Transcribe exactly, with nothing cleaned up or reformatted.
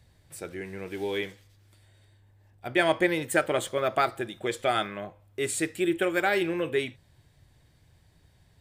di ognuno di voi. Abbiamo appena iniziato la seconda parte di questo anno e se ti ritroverai in uno dei